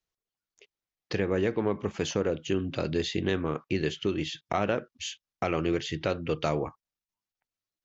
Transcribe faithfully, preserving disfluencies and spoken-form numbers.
Treballa com a professora adjunta de cinema i d'estudis àrabs a la Universitat d'Ottawa.